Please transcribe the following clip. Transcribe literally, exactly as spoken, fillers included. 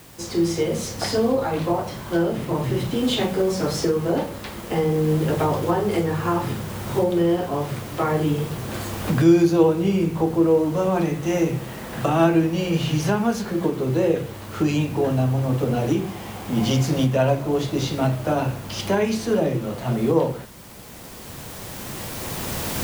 Stu says, so I bought her for fifteen shekels of silver and about one and a half homer of barley. 偶像に心を奪われてバールにひざまずくことで不貧困なものとなり、実に堕落をしてしまった北イスラエルの民を